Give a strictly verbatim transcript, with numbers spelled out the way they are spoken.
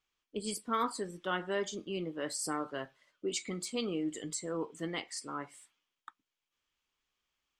It is part of the Divergent Universe saga, which continued until "The Next Life".